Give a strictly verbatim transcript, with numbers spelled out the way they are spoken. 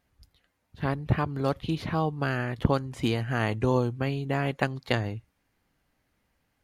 ฉันทำรถที่เช่ามาชนเสียหายโดยไม่ได้ตั้งใจ